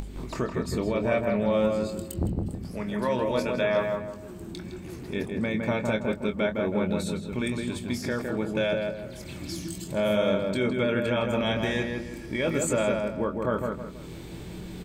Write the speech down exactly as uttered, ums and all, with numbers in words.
crooked. So what happened was, when you roll the window down, it made contact with the back of the window. So please just be careful with that. Uh, do a better job than I did. The other side worked perfect.